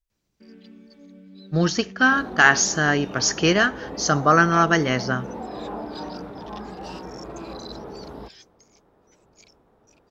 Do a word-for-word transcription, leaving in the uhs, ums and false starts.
Música, caça i pesquera s'envolen a la vellesa.